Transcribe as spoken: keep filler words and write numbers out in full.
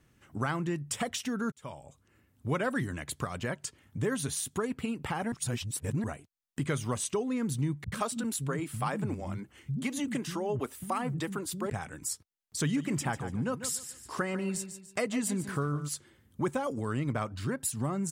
Rounded, textured, or tall. Whatever your next project, there's a spray paint pattern hidden right. Because Rust-Oleum's new Custom Spray five in one gives you control with five different spray patterns. So you can tackle nooks, crannies, edges, and curves without worrying about drips, runs,